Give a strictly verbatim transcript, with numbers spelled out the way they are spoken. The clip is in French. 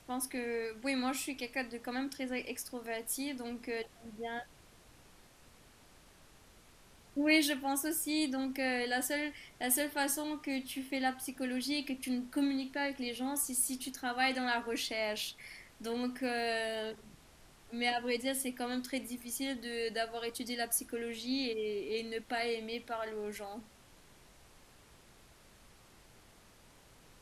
Je pense que, oui, moi je suis quelqu'un de quand même très extroverti, donc euh, j'aime bien. Oui, je pense aussi. Donc, euh, la seule, la seule façon que tu fais la psychologie et que tu ne communiques pas avec les gens, c'est si tu travailles dans la recherche. Donc, euh, mais à vrai dire, c'est quand même très difficile de d'avoir étudié la psychologie et, et ne pas aimer parler aux gens.